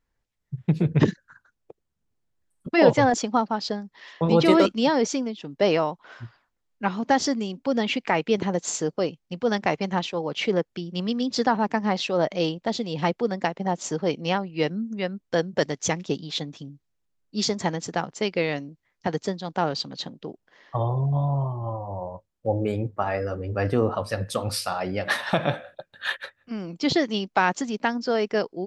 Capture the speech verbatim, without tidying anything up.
会有这样哦，的情况发生，你就会我我觉得你要有心理准备哦。然后，但是你不能去改变他的词汇，你不能改变他说我去了 B，你明明知道他刚才说了 A，但是你还不能改变他词汇，你要原原本本的讲给医生听，医生才能知道这个人他的症状到了什么程度。哦，我明白了，明白，就好像装傻一样。嗯，就是你把自己当做一个无